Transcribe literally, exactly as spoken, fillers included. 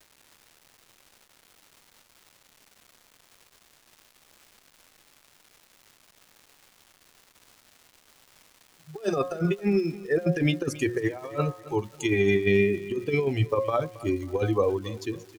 Bueno, también eran temitas que pegaban porque yo tengo mi papá que igual iba a boliches